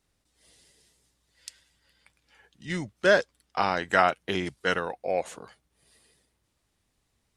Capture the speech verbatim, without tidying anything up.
You bet I got a better offer.